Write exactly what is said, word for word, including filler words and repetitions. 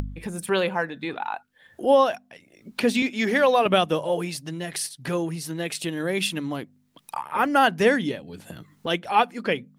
because it's really hard to do that. Well, because you, you hear a lot about the, oh, he's the next GOAT, he's the next generation. I'm like, I'm not there yet with him. Like, I, okay,